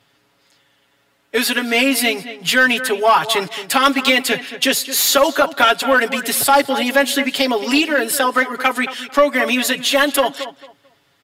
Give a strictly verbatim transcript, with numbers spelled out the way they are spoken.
It was an amazing journey to watch. And Tom began to just soak up God's word and be discipled. He eventually became a leader in the Celebrate Recovery program. He was a gentle